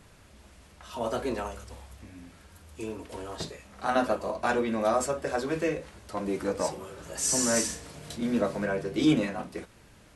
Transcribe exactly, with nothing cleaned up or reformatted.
羽ばたけんじゃないかという意味も込めまして、あなたとアルビノが合わさって初めて飛んでいくよと、 そういうことです。そんな意味が込められてていいねなんていう